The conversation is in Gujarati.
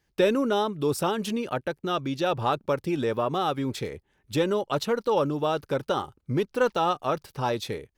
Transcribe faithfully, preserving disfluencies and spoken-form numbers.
તેનું નામ દોસાંઝની અટકના બીજા ભાગ પરથી લેવામાં આવ્યું છે, જેનો અછડતો અનુવાદ કરતાં 'મિત્રતા' અર્થ થાય છે.